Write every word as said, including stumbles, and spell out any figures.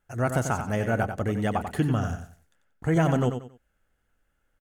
รัฐศาสตร์ในระดับปริญญาบัตรขึ้นมาพระยามนพ